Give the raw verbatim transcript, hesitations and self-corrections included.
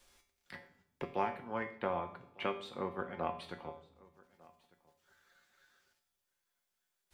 The black and white dog jumps over an obstacle.